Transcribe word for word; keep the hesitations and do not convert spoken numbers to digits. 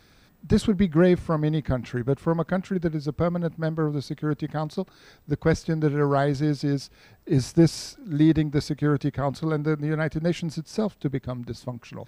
This would be grave from any country, but from a country that is a permanent member of the Security Council, the question that arises is, is this leading the Security Council and the, the United Nations itself to become dysfunctional?